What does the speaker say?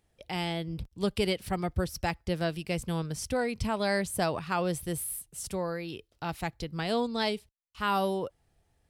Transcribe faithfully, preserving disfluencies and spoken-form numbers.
and look at it from a perspective of, you guys know I'm a storyteller, so how has this story affected my own life? How